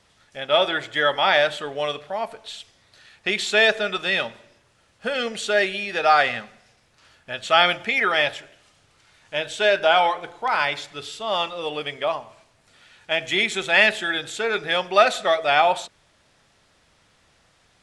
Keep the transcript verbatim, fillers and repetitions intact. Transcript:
And others, Jeremias, or one of the prophets. He saith unto them, Whom say ye that I am? And Simon Peter answered, and said, Thou art the Christ, the Son of the living God. And Jesus answered and said unto him, Blessed art thou,